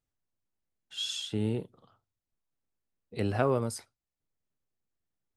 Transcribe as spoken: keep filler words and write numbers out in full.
شيء. الهوا مثلا.